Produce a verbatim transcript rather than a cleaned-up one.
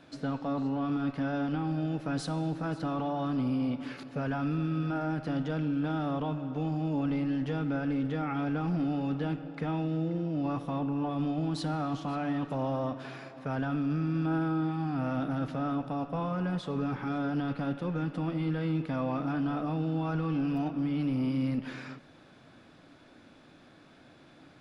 استقر مكانه فسوف تراني فلما تجلى ربه للجبل جعله دكا وخر موسى صعقا فلما أفاق قال سبحانك تبت إليك وأنا أول المؤمنين